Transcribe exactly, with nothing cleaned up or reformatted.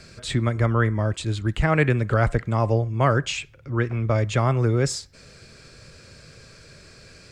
to Montgomery March is recounted in the graphic novel March, written by John Lewis.